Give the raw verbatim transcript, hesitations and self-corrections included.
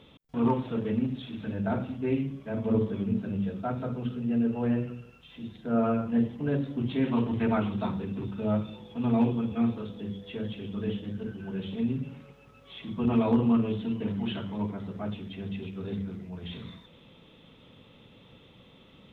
Vă rog să veniți și să ne dați idei, chiar vă rog să veniți să ne certați atunci când e nevoie și să ne spuneți cu ce vă putem ajuta, pentru că până la urmă dumneavoastră sunteți ceea ce își dorește Târgu Mureșenii și până la urmă noi suntem puși acolo ca să facem ceea ce își doresc Târgu Mureșenii.